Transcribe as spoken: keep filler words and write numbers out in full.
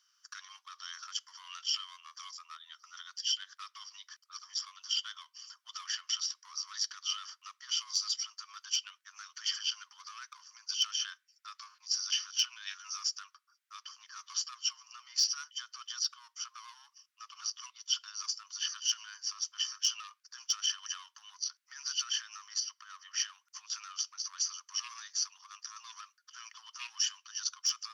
nie mogła dojechać powolne drzewa na drodze na liniach energetycznych. Ratownik ratownictwa medycznego udał się przez te powyzwaliska drzew na pieszo ze sprzętem medycznym. Jednak do tej Świeczyny było daleko. W międzyczasie ratownicy ze Świeczyny, jeden zastęp ratownika dostarczył na miejsce, gdzie to dziecko przebywało, natomiast drugi zastęp ze Świeczyny, C S P Świeczyna, w tym czasie udzielał pomocy. W międzyczasie na miejscu pojawił się funkcjonariusz z Państwowej Straży Pożarnej samochodem terenowym, którym to udało się to dziecko przetransportować